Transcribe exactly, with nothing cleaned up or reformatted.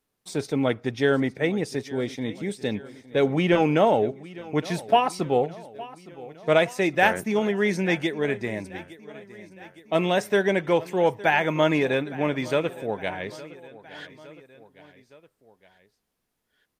system like the Jeremy Pena situation in Houston that we don't know, which is possible. But I say that's the only reason they get rid of Dansby. Unless they're going to go throw a bag of money at one of these other four guys.